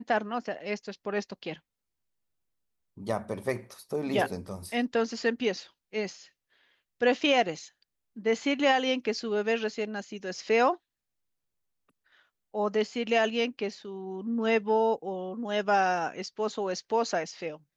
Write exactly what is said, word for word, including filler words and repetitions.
¿no? O sea, esto es por esto quiero. Ya, perfecto. Estoy Ya. listo entonces. Entonces empiezo. Es, ¿prefieres decirle a alguien que su bebé recién nacido es feo o decirle a alguien que su nuevo o nueva esposo o esposa es feo?